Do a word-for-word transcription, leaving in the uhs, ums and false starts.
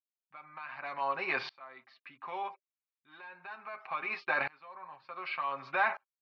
و محرمانه سایکس پیکو لندن و پاریس در هزار و نهصد و شانزده